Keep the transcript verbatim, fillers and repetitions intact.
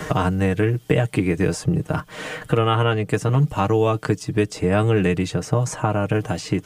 아내를 빼앗기게 되었습니다. 그러나 하나님께서는 바로와 그 집에 재앙을 내리셔서 사라를 다시